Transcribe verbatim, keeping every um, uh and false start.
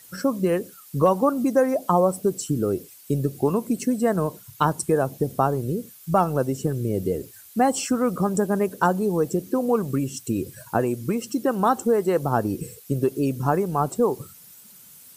দর্শকদের গগন বিদারী আওয়াজ তো ছিলই, কিন্তু কোনো কিছুই যেন আটকে রাখতে পারেনি বাংলাদেশের মেয়েদের। ম্যাচ শুরুর ঘণ্টাখানেক আগে হয়েছে তুমুল বৃষ্টি, আর এই বৃষ্টিতে মাঠ হয়ে যায় ভারী, কিন্তু এই ভারী মাঠেও